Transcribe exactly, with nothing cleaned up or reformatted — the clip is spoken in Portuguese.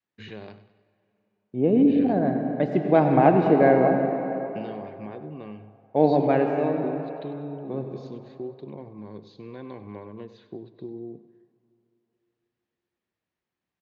Já. E aí, Já. cara? Mas tipo, armado e chegaram lá? Não, armado não. Ou Só roubaram só. furto, assim, furto normal. Assim, não é normal, né? Mas furto